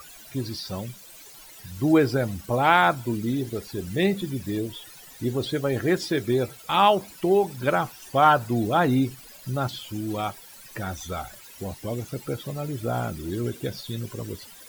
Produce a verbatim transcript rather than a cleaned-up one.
aquisição do exemplar do livro A Semente de Deus e você vai receber autografado aí na sua casa. O autógrafo é personalizado, eu é que assino para você.